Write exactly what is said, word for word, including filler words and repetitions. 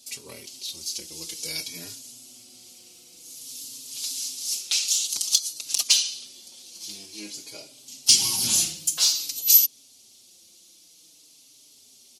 to right. So let's take a look at that here. And here's the cut.